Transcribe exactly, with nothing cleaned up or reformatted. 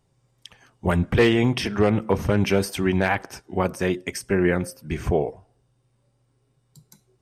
When playing, children often just reenact what they experienced before.